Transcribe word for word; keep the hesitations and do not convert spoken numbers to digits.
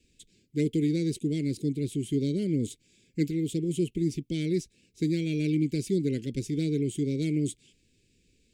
de autoridades cubanas contra sus ciudadanos. Entre los abusos principales señala la limitación de la capacidad de los ciudadanos